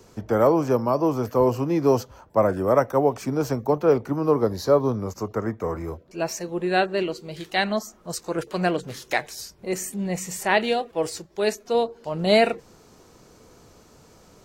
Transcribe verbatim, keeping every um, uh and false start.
reitera los llamados de Estados Unidos para llevar a cabo acciones en contra del crimen organizado en nuestro territorio. La seguridad de los mexicanos nos corresponde a los mexicanos. Es necesario, por supuesto, poner